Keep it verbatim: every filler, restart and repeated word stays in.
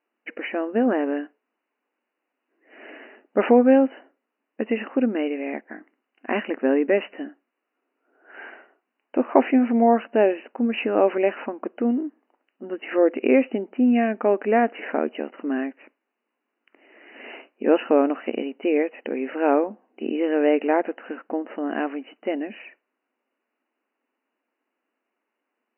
deze persoon wil hebben. Bijvoorbeeld, het is een goede medewerker. Eigenlijk wel je beste. Toch gaf je hem vanmorgen tijdens het commercieel overleg van Katoen, omdat hij voor het eerst in tien jaar een calculatiefoutje had gemaakt. Je was gewoon nog geïrriteerd door je vrouw, die iedere week later terugkomt van een avondje tennis.